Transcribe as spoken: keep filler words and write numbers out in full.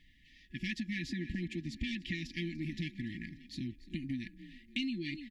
If I took that same approach with this podcast, I wouldn't be talking right now. So don't do that. Anyway.